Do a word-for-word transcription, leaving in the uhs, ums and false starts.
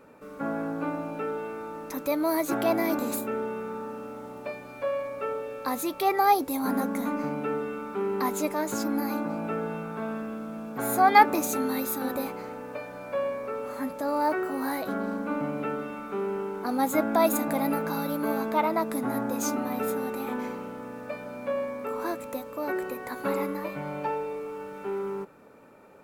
とても味気ないです。味気ないではなく、味がしない。そうなってしまいそうで、本当は怖い。甘酸っぱい桜の香りもわからなくなってしまいそうで、怖くて怖くてたまらない。